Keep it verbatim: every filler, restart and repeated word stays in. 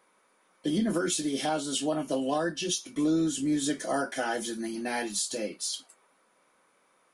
The university houses one of the largest blues music archives in the United States.